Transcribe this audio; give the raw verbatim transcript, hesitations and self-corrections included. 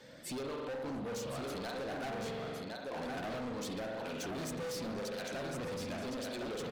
Cierro poco nuboso al final de la tarde, con gran nubosidad por el sureste sin descartar precipitaciones